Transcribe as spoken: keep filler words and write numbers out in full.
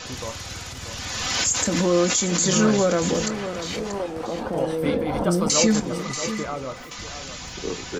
С тобой очень тяжело работать. Wie, wie ich das versaut habe, das hat mich echt geärgert.